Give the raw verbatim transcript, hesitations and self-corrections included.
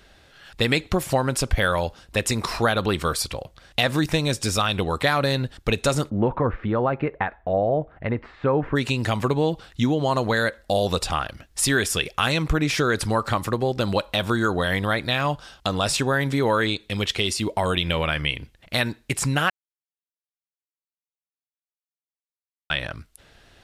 They make performance apparel that's incredibly versatile. Everything is designed to work out in, but it doesn't look or feel like it at all, and it's so freaking comfortable, you will want to wear it all the time. Seriously, I am pretty sure it's more comfortable than whatever you're wearing right now, unless you're wearing Vuori, in which case you already know what I mean. And it's not I am.